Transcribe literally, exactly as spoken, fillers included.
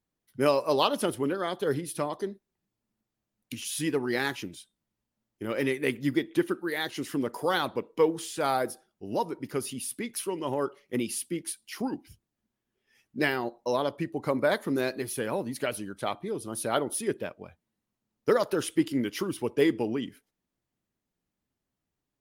You know, a lot of times when they're out there, he's talking, you see the reactions, you know, and they, they, you get different reactions from the crowd, but both sides love it because he speaks from the heart and he speaks truth. Now, a lot of people come back from that and they say, oh, these guys are your top heels. And I say, I don't see it that way. They're out there speaking the truth, what they believe.